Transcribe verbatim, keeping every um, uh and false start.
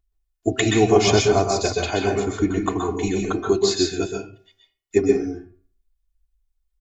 Ogino war Chefarzt der Abteilung für Gynäkologie und Geburtshilfe im